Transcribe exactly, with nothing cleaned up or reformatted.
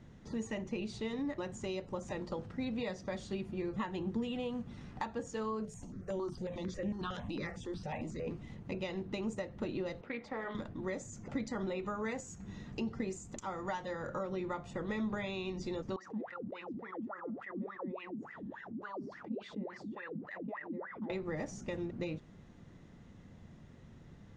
Placentation, let's say a placental previa, especially if you're having bleeding episodes, those women should not be exercising. Again, things that put you at preterm risk, preterm labor risk, increased or rather early rupture membranes, you know, those high risk, and they